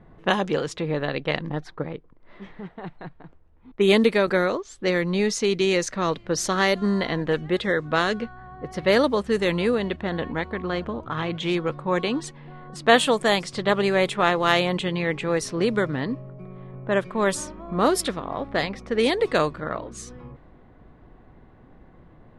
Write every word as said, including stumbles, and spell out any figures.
Fabulous to hear that again. That's great. The Indigo Girls, their new C D is called Poseidon and the Bitter Bug. It's available through their new independent record label, I G Recordings. Special thanks to W H Y Y engineer Joyce Lieberman. But of course, most of all, thanks to the Indigo Girls.